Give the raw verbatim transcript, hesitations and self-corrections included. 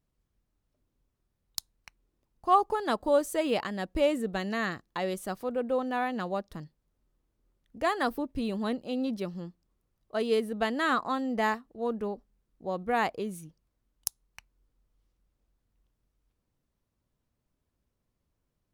Kɔɔkɔ na kɔɔsɛ yɛ anapa edziban a ayaresa dodow nara na wɔtɔn. Ghanafo pii hɔn enyi gye ho. Ɔyɛ edziban a ɔnnda wo do wɔ ber a edzi.